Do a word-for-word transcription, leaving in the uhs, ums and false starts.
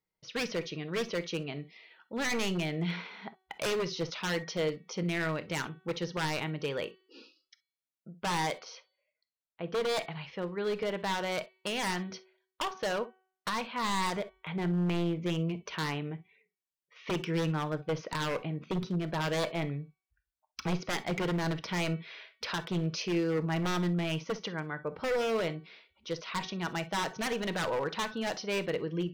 researching and researching and learning, and it was just hard to, to narrow it down, which is why I'm a day late. But I did it, and I feel really good about it. And also, I had an amazing time figuring all of this out and thinking about it. And I spent a good amount of time talking to my mom and my sister on Marco Polo and just hashing out my thoughts, not even about what we're talking about today, but it would lead